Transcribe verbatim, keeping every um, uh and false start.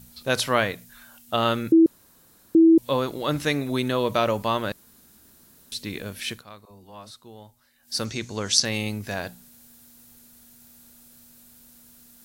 That's right. Um, oh, one thing we know about Obama, University of Chicago Law School, some people are saying that